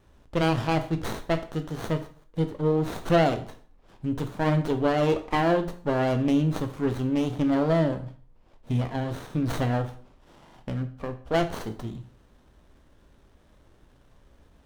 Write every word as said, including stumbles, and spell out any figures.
but I half expected to set it all straight, and to find a way out by means of resuming him alone, he asked himself in perplexity.